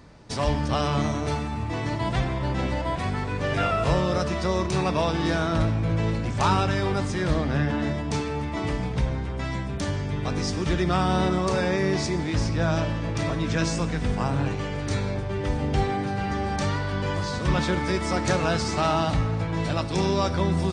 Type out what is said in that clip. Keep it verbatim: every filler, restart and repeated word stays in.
Solta. E allora ti torna la voglia di fare un'azione, ma ti sfugge di mano e si invischia ogni gesto che fai. La certezza che resta è la tua confusione.